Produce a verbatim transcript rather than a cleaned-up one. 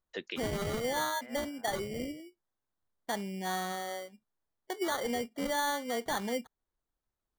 thực kiện thì đơn đấy cần uh, tích lợi này kia với cả nơi